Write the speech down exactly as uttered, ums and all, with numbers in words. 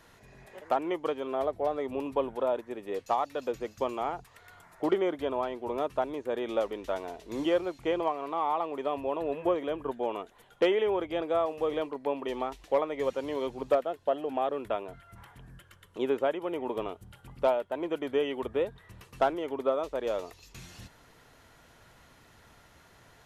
தண்ணி பிரச்சனைனால குழந்தைக்கு முன்பல் பூரா அரிச்சிருச்சு. டாக்டர்கிட்ட செக் பண்ணால் குடிநீர் கேன் வாங்கி கொடுங்க, தண்ணி சரியில்லை அப்படின்ட்டாங்க. இங்கேருந்து கேன் வாங்கினோன்னா ஆலங்குடி தான் போகணும், ஒம்பது கிலோமீட்டர் போகணும். டெய்லியும் ஒரு கேனுக்காக ஒம்பது கிலோமீட்டர் போக முடியுமா? குழந்தைக்கு தண்ணி கொடுத்தா தான் பல்லு மாறுன்ட்டாங்க. இது சரி பண்ணி கொடுக்கணும். த தண்ணி தொட்டி தேக்கி கொடுத்து தண்ணியை கொடுத்தா தான் சரியாகும்.